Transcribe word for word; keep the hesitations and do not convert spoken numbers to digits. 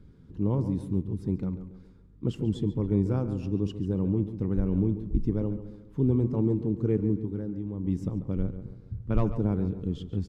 que nós, e isso notou-se em campo. Mas fomos sempre organizados, os jogadores quiseram muito, trabalharam muito e tiveram fundamentalmente um querer muito grande e uma ambição para, para alterar as, as,